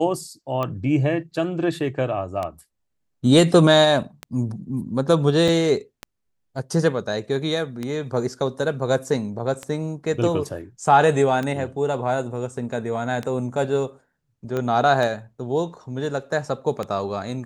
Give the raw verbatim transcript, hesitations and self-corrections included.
बोस और डी है चंद्रशेखर आजाद। ये तो मैं मतलब मुझे अच्छे से पता है, क्योंकि यार ये भग, इसका उत्तर है भगत सिंह। भगत सिंह के तो बिल्कुल सही। सारे दीवाने हैं, हम्म, पूरा भारत भगत सिंह का दीवाना है, तो उनका जो जो नारा है तो वो मुझे लगता है सबको पता होगा। इन